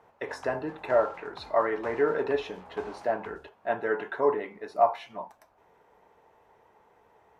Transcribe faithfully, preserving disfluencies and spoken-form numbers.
Extended characters are a later addition to the standard, and their decoding is optional.